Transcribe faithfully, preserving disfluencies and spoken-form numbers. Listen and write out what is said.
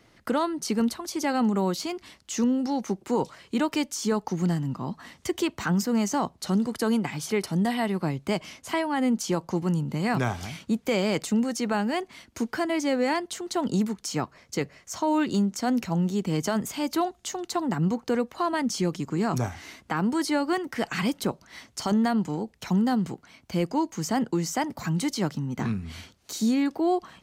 그럼 지금 청취자가 물어오신 중부, 북부 이렇게 지역 구분하는 거, 특히 방송에서 전국적인 날씨를 전달하려고 할 때 사용하는 지역 구분인데요. 네. 이때 중부지방은 북한을 제외한 충청 이북 지역, 즉 서울, 인천, 경기, 대전, 세종, 충청 남북도를 포함한 지역이고요. 네. 남부 지역은 그 아래쪽 전남북, 경남북, 대구, 부산, 울산, 광주 지역입니다. 음. 길고